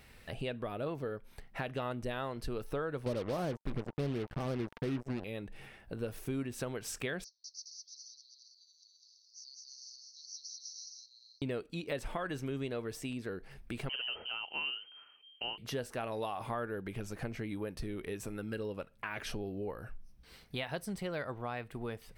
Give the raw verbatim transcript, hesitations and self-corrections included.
he had brought over had gone down to a third of what it was, because again, the economy is crazy and the food is so much scarce. You know, as hard as moving overseas or becoming just got a lot harder because the country you went to is in the middle of an actual war. Yeah, Hudson Taylor arrived with